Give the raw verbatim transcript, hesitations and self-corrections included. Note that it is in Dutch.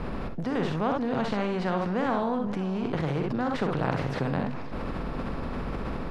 Dus wat nu als jij jezelf wel die reep melkchocolade gaat gunnen?